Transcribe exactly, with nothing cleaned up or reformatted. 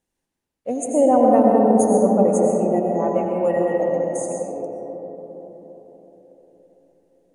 Este era un ángulo usado para escribir a la ave fuera de la televisión.